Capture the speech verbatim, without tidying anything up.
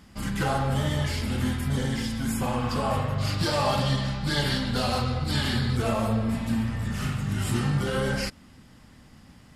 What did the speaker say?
Tükenmişti, bitmişti sancak, yani derinden, derinden yüzümde.